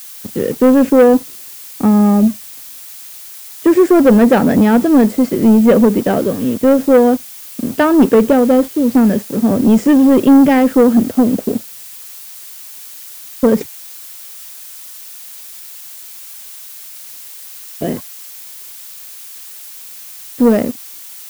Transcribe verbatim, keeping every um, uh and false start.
觉，就是说，嗯，就是说怎么讲呢？你要这么去理解会比较容易。就是说，当你被吊在树上的时候，你是不是应该说很痛苦？或者是对对。